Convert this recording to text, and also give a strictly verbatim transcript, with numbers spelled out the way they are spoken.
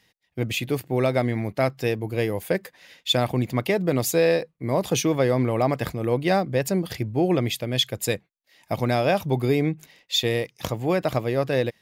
ובשיתוף פעולה גם עם עמותת בוגרי אופק, שאנחנו נתמקד בנושא מאוד חשוב היום לעולם הטכנולוגיה, בעצם חיבור למשתמש קצה. אנחנו נארח בוגרים שחוו את החוויות האלה